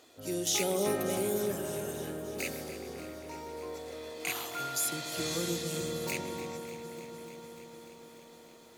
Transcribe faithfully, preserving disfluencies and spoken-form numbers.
You showed me love. I won't secure the way.